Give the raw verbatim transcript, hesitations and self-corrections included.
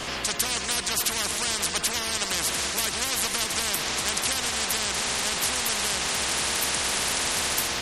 to talk not just to our friends, but to our enemies, like Roosevelt did, and Kennedy did, and Truman did.